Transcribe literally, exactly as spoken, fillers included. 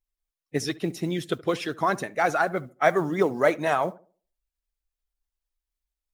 is it continues to push your content. Guys, I have a, I have a reel right now